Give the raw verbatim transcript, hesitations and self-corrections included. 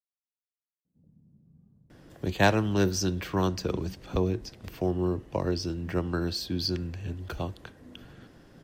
McAdam lives in Toronto with poet and former Barzin drummer Susan Hancock.